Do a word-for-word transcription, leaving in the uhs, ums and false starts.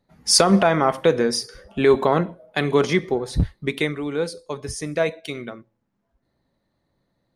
Some time after this, Leucon and Gorgippos became rulers of the Sindike kingdom.